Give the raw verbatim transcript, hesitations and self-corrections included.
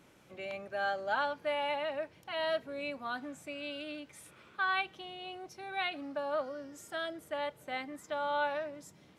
Finding the love there everyone seeks, hiking to rainbows, sunsets and stars,